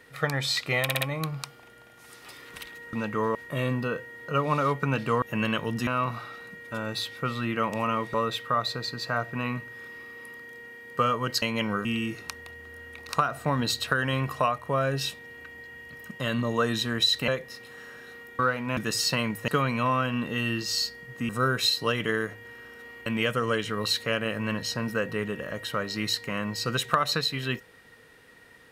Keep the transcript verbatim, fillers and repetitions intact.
Printer scanning. Open the door, and uh, I don't want to open the door, and then it will do now. Uh, supposedly you don't want to open while this process is happening. But what's going in the platform is turning clockwise, and the laser scan. Right now, the same thing going on is the reverse later, and the other laser will scan it, and then it sends that data to X Y Z scan. So this process usually